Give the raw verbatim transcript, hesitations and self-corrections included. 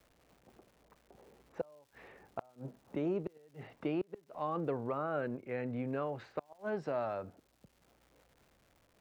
So um, David, David's on the run, and you know Saul is a